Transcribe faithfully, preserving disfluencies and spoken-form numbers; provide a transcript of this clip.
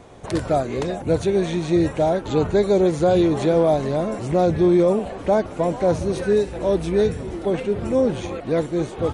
Pytanie, dlaczego się dzieje tak, że tego rodzaju działania znajdują tak fantastyczny oddźwięk pośród ludzi, jak to jest